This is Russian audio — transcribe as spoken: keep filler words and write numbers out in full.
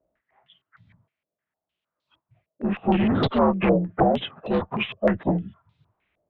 Окулиста, дом пять, корпус один.